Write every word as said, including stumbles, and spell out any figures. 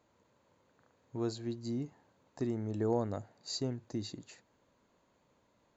возведи три миллиона семь тысяч